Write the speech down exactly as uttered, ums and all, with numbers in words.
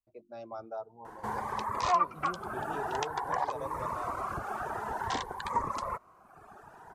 कितना ईमानदार हूँ और मैं